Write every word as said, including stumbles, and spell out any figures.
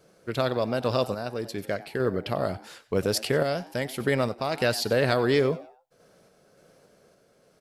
We're talking about mental health and athletes. We've got Kira Batara with us. Kira, thanks for being on the podcast today. How are you?